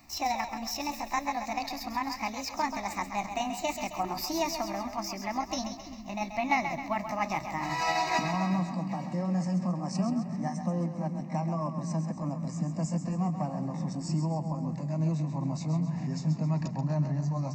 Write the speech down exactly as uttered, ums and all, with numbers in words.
de la Comisión Estatal de los Derechos Humanos Jalisco ante las advertencias que conocía sobre un posible motín en el penal de Puerto Vallarta. No nos compartieron esa información, ya estoy platicando presente con la presidenta ese tema para lo sucesivo cuando tengan ellos información y es un tema que ponga en riesgo a las